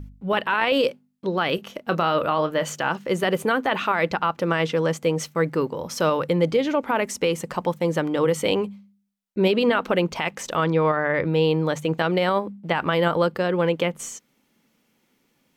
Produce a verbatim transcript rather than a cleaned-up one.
What I like about all of this stuff is that it's not that hard to optimize your listings for Google. So in the digital product space, a couple things I'm noticing, maybe not putting text on your main listing thumbnail. That might not look good when it gets